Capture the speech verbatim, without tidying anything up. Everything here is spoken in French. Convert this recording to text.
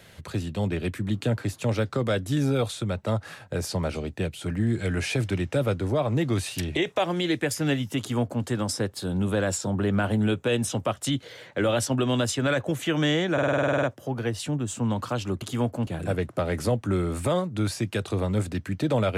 Le président des Républicains, Christian Jacob, à dix heures ce matin. Sans majorité absolue, le chef de l'État va devoir négocier. Et parmi les personnalités qui vont compter dans cette nouvelle assemblée, Marine Le Pen, son parti, le Rassemblement national, a confirmé la progression de son ancrage local qui vont compter. Avec par exemple vingt de ses quatre-vingt-neuf députés dans la